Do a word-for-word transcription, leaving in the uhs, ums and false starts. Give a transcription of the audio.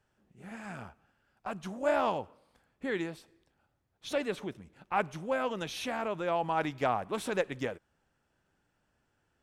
Yeah. I dwell. Here it is. Say this with me. I dwell in the shadow of the Almighty God. Let's say that together.